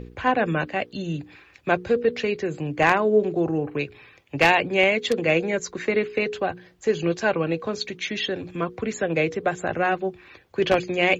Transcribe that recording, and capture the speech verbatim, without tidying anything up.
pharamaka iyi maperpetrators ngaongororwe nyaya yacho ngainyatsokuferefetwa sezvinotaurwa neconstitution. Mapurisa ngaite basa ravo kuitira kuti nyaya